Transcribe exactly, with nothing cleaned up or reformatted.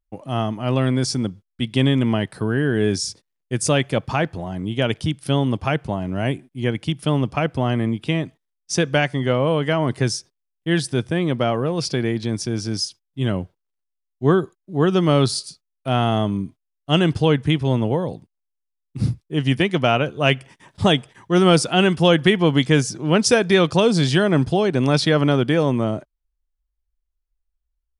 um, I learned this in the beginning of my career is it's like a pipeline. You got to keep filling the pipeline, right? You got to keep filling the pipeline, and you can't sit back and go, oh, I got one. Because here's the thing about real estate agents is, is, you know, we're, we're the most um, unemployed people in the world. If you think about it, like, like we're the most unemployed people because once that deal closes, you're unemployed unless you have another deal in the,